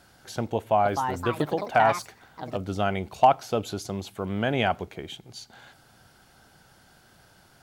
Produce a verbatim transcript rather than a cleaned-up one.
Simplifies the difficult task of designing clock subsystems for many applications.